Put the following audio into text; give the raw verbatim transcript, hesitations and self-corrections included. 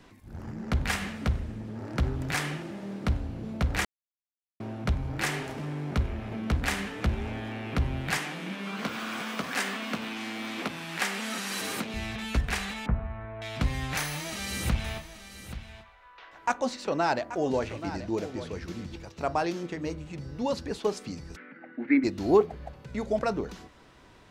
A concessionária ou loja revendedora, pessoa jurídica, trabalha no intermédio de duas pessoas físicas, o vendedor e o comprador.